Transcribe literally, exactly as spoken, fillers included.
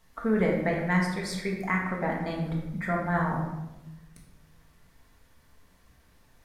created by a master street acrobat named Dromel.